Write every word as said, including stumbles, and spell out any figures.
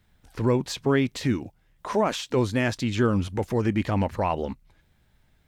Throat Spray two. Crush those nasty germs before they become a problem.